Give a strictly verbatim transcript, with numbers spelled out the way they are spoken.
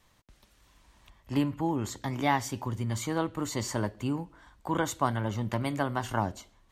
L'impuls, enllaç i coordinació del procés selectiu correspon a l'Ajuntament del Masroig.